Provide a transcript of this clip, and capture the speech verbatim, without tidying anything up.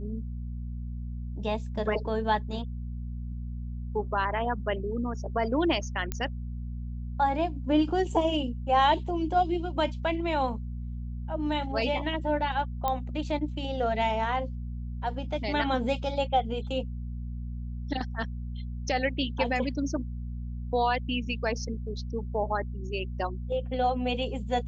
Guess करो, बल, कोई बात नहीं। गुब्बारा या बलून हो सकता, बलून है इसका आंसर। अरे बिल्कुल सही यार, तुम तो अभी भी बचपन में हो। अब मैं मुझे ना थोड़ा अब कंपटीशन फील हो रहा है यार, अभी तक मैं मजे के लिए कर रही थी। चलो ठीक है, मैं भी तुमसे बहुत इजी क्वेश्चन पूछती हूँ, बहुत इजी एकदम। देख लो मेरी इज्जत